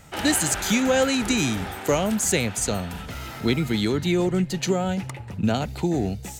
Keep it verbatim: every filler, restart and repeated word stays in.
This is Q L E D from Samsung. Waiting for your deodorant to dry? Not cool.